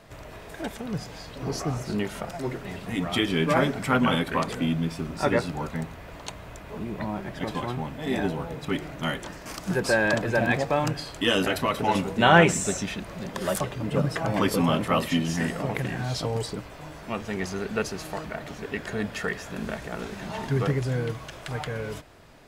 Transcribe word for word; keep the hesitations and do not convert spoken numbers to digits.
What kind of phone is this? What's this? The new phone. Hey, J J, try, try my Xbox feed. Make sure okay. this is working. You on Xbox, Xbox One? One. Hey, yeah. It is working. Sweet. All right. Is that the? Is that an Xbone? Yeah, it's Xbox One. Nice. But you should like it. Play some uh, Trials Fusion here. Fucking assholes. Well, the thing is, is it, that's as far back as it, it could trace them back out of the country. Do we think it's a like a